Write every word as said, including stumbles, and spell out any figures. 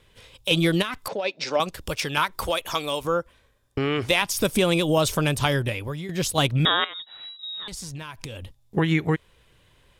and you're not quite drunk, but you're not quite hungover, mm. that's the feeling it was for an entire day, where you're just like, this is not good. Were you... Were